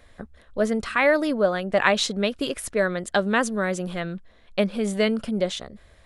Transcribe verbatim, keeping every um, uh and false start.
was entirely willing that I should make the experiment of mesmerizing him in his then condition.